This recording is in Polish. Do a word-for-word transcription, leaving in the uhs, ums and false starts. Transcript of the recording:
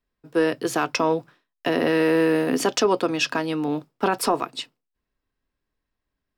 by zaczął, yy, zaczęło to mieszkanie mu pracować.